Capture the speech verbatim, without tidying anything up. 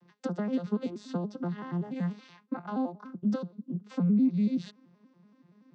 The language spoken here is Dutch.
dat er heel veel winst valt te behalen. Maar ook dat families